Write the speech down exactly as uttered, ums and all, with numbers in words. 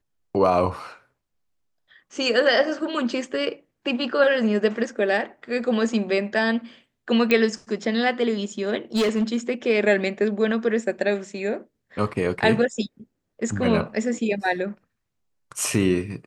Wow. Sí, o sea, eso es como un chiste típico de los niños de preescolar, que como se inventan, como que lo escuchan en la televisión y es un chiste que realmente es bueno, pero está traducido. Ok, ok. Algo así. Es como, Bueno, es así de malo. sí.